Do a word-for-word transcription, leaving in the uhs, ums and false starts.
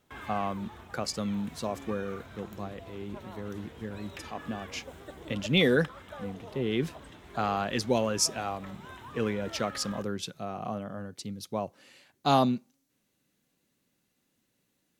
um, custom software built by a very, very top-notch engineer named Dave, uh, as well as um, Ilya, Chuck, some others uh, on, our, on our team as well. Um,